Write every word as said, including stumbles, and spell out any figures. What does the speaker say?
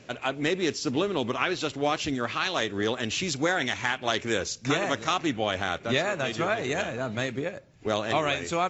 Uh, maybe it's subliminal, but I was just watching your highlight reel, and she's wearing a hat like this, kind yeah, of a yeah. copy boy hat. That's yeah, that's right. Yeah, that may be it. Well, anyway. All right, so I'm